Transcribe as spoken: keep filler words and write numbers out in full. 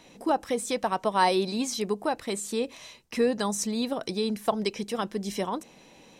beaucoup apprécié par rapport à Élise, j'ai beaucoup apprécié que dans ce livre, il y ait une forme d'écriture un peu différente.